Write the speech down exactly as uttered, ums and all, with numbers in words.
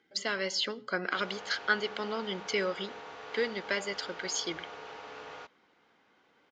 L'observation comme arbitre indépendant d'une théorie peut ne pas être possible.